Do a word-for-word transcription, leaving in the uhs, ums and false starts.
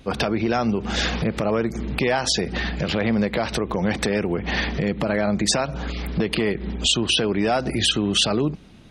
Está vigilando eh, para ver qué hace el régimen de Castro con este héroe, eh, para garantizar de que su seguridad y su salud